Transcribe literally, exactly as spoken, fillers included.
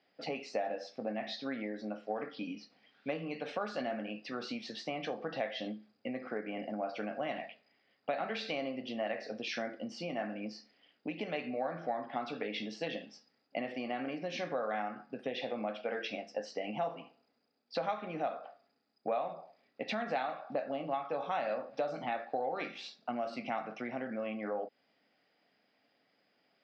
take status for the next three years in the Florida Keys, making it the first anemone to receive substantial protection in the Caribbean and Western Atlantic. By understanding the genetics of the shrimp and sea anemones, we can make more informed conservation decisions, and if the anemones and the shrimp are around, the fish have a much better chance at staying healthy. So how can you help? Well, it turns out that landlocked Ohio doesn't have coral reefs, unless you count the three hundred million year old